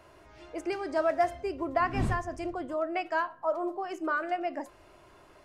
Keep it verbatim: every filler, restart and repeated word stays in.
इसलिए वो जबरदस्ती गुड्डा के साथ सचिन को जोड़ने का और उनको इस मामले में घस